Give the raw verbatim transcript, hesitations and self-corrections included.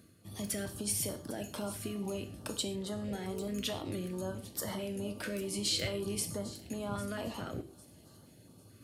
Like toffee, sip like coffee, wake up, change your mind and drop me. Love to hate me, crazy, shady, spin me on like how